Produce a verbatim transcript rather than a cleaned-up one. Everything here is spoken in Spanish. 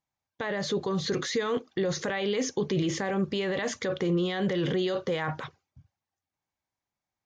Para su construcción, los frailes utilizaron piedras que obtenían del río Teapa.